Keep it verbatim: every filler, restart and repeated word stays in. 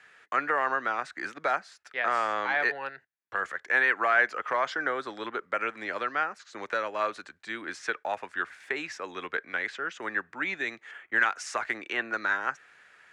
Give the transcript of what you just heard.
Under Armour mask is the best. Yes, um, I have it, one. Perfect. And it rides across your nose a little bit better than the other masks. And what that allows it to do is sit off of your face a little bit nicer. So when you're breathing, you're not sucking in the mask.